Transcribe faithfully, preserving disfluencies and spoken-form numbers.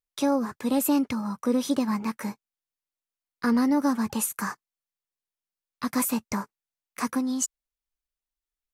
今日はプレゼントを贈る日ではなく、天の川ですか？赤セット、確認し、